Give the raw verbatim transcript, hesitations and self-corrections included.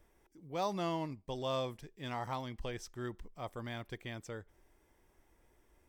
well-known, beloved in our Howling Place group uh, for Man Up to Cancer.